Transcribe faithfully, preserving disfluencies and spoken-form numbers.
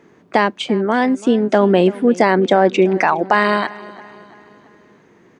搭荃灣綫到美孚站再轉九巴